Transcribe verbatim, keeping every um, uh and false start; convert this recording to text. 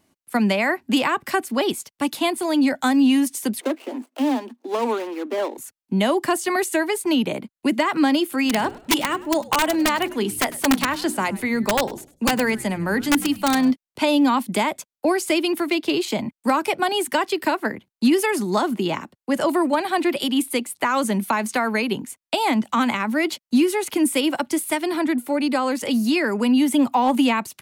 From there, the app cuts waste by canceling your unused subscriptions and lowering your bills. No customer service needed. With that money freed up, the app will automatically set some cash aside for your goals, whether it's an emergency fund, paying off debt, or saving for vacation. Rocket Money's got you covered. Users love the app with over one hundred eighty-six thousand five-star ratings. And on average, users can save up to seven hundred forty dollars a year when using all the app's